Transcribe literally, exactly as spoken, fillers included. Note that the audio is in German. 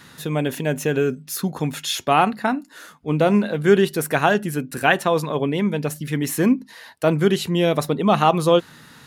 für meine finanzielle Zukunft sparen kann. Und dann würde ich das Gehalt, diese dreitausend Euro nehmen, wenn das die für mich sind. Dann würde ich mir, was man immer haben soll,